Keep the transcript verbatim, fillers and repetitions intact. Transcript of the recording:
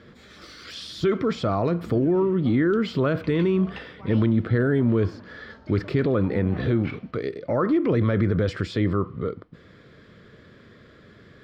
super solid, four years left in him. And when you pair him with with Kittle and, and who arguably may be the best receiver